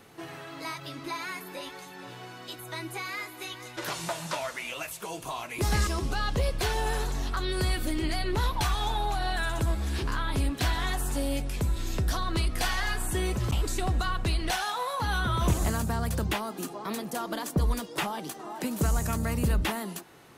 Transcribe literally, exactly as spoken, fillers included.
Life in plastic, it's fantastic. Come on Barbie, let's go party. Not no Barbie girl, I'm living in my own world. I am plastic, call me classic. Ain't your Barbie, no. And I'm bad like the Barbie, I'm a doll but I still wanna party. Pink felt like I'm ready to bend.